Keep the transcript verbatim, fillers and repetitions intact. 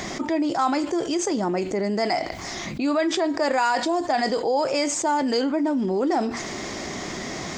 கூட்டணி அமைத்து இசையமைத்திருந்தனர். யுவன் சங்கர் ராஜா தனது ஓ எஸ் ஆர் நிறுவனம் மூலம்